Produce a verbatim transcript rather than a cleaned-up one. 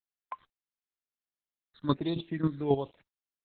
смотреть фильм довод